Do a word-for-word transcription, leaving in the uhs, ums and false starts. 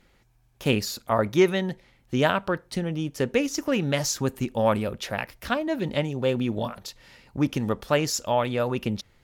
case are given the opportunity to basically mess with the audio track, kind of in any way we want. We can replace audio, we can